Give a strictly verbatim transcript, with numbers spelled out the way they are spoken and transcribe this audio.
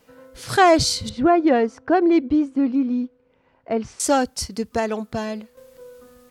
fraîche, joyeuse comme les bises de Lily. Elle saute de pâle en pâle.